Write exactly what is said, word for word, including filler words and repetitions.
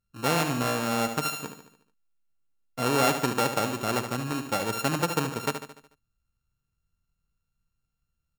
ده انا ما خدتش. ايوه قفل بقى، تعالى تعالى كمل، تعالى استنى بس الانت